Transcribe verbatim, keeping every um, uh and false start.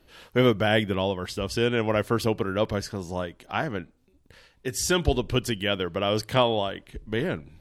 we have a bag that all of our stuff's in. And when I first opened it up, I was like, I haven't, it's simple to put together, but I was kind of like, man,